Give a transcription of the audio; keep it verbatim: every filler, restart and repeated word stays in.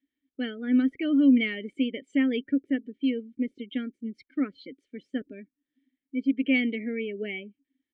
Well, I must go home now to see that Sally cooks up a few of Mister Johnson's crotchets for supper." And she began to hurry away.